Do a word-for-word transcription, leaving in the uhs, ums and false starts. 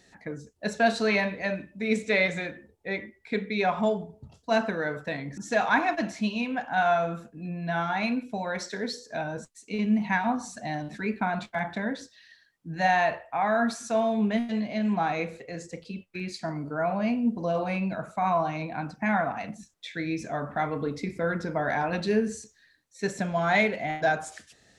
because especially in, in these days, it, it could be a whole plethora of things. So I have a team of nine foresters uh, in-house and three contractors that our sole mission in life is to keep trees from growing, blowing, or falling onto power lines. Trees are probably two thirds of our outages system-wide, and that's